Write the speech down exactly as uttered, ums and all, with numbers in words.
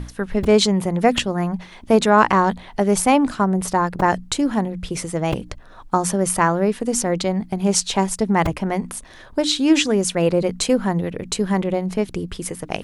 For provisions and victualling, they draw out of the same common stock about two hundred pieces of eight, also his salary for the surgeon and his chest of medicaments, which usually is rated at two hundred or two hundred fifty pieces of eight.